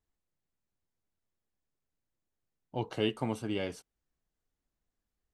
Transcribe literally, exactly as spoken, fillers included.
Ok, ¿cómo sería eso?